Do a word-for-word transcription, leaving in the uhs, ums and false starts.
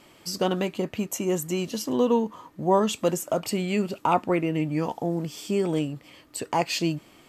This is going to make your P T S D just a little worse, but it's up to you to operate in your own healing to actually